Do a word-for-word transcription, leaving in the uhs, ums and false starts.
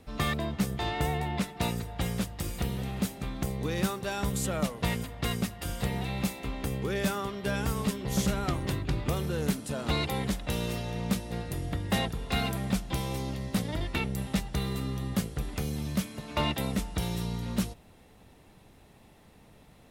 Way on down south, way on down south, London town.